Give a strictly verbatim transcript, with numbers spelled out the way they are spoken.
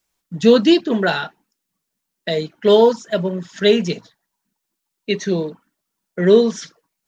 যদি তোমরা এই ক্লোজ এবং ফ্রেজের কিছু রুলস